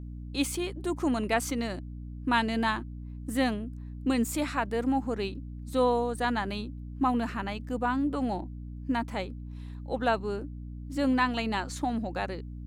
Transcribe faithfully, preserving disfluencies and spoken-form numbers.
एसे दुखु मोनगासिनो मानोना जों मोनसे हादोर महरै ज' जानानै मावनो हानाय गोबां दङ, नाथाय अब्लाबो जों नांलायना सम हगारो।